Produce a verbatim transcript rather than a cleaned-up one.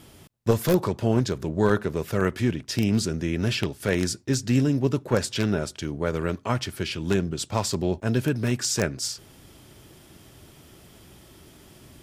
The focal point of the work of the therapeutic teams in the initial phase is dealing with the question as to whether an artificial limb is possible and if it makes sense.